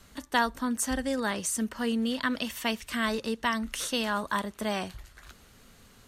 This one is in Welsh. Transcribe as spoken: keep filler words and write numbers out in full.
Ardal Pontarddulais yn poeni am effaith cau ei banc lleol ar y dre.